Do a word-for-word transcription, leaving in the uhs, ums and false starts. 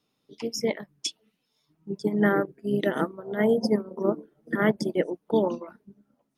yagize ati “Njye nabwira Harmonize ngo ntagire ubwoba